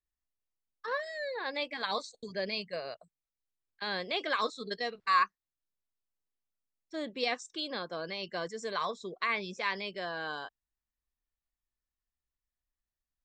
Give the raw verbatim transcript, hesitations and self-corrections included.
啊，那个老鼠的那个，嗯，那个老鼠的对吧？是 B F Skinner 的那个，就是老鼠按一下那个